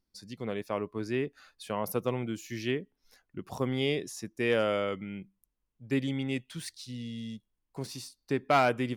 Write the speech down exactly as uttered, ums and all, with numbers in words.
On s'est dit qu'on allait faire l'opposé sur un certain nombre de sujets. Le premier, c'était euh, d'éliminer tout ce qui consistait pas à délivrer